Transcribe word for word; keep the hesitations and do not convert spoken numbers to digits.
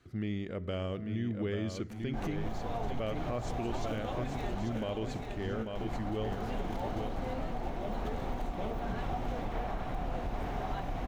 me about new ways of thinking about hospital staffing, new models of care, if you will.